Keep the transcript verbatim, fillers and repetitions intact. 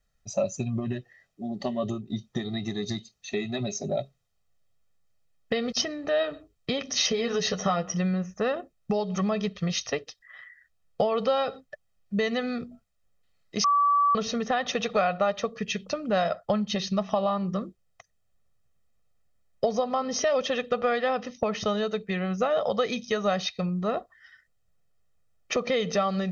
Mesela senin böyle unutamadığın ilklerine girecek şey ne mesela? Benim için de ilk şehir dışı tatilimizde Bodrum'a gitmiştik. Orada benim işte konuştuğum bir tane çocuk var. Daha çok küçüktüm de on üç yaşında falandım. O zaman işte o çocukla böyle hafif hoşlanıyorduk birbirimizden. O da ilk yaz aşkımdı. Çok heyecanlıydı.